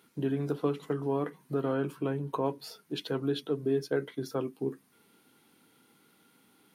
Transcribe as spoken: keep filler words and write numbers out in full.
During the First World War, the Royal Flying Corps established a base at Risalpur.